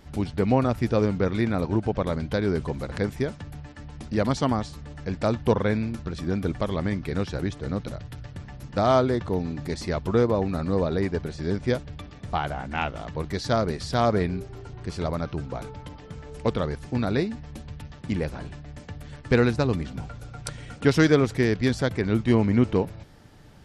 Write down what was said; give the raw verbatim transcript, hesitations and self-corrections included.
Puigdemont ha citado en Berlín al grupo parlamentario de Convergencia y a más a más, el tal Torrent, presidente del Parlamento, que no se ha visto en otra. Dale con que se aprueba una nueva ley de presidencia, para nada, porque sabe, saben que se la van a tumbar. Otra vez, una ley ilegal. Pero les da lo mismo. Yo soy de los que piensa que en el último minuto